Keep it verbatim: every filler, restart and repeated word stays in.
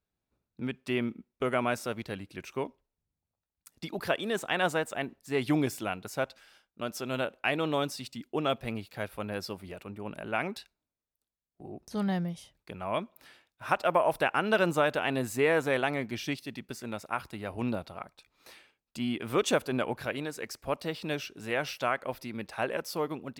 mit dem Bürgermeister Vitali Klitschko. Die Ukraine ist einerseits ein sehr junges Land. Es hat neunzehnhunderteinundneunzig die Unabhängigkeit von der Sowjetunion erlangt. Oh. So nämlich. Genau. Hat aber auf der anderen Seite eine sehr, sehr lange Geschichte, die bis in das achte Jahrhundert ragt. Die Wirtschaft in der Ukraine ist exporttechnisch sehr stark auf die Metallerzeugung und